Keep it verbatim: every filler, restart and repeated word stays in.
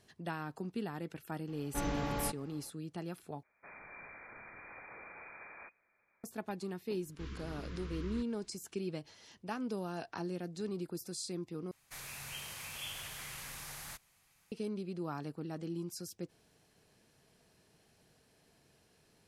da compilare per fare le segnalazioni su Italia Fuoco. Nostra pagina Facebook, dove Nino ci scrive: dando a, alle ragioni di questo scempio uno individuale, quella dell'insospettato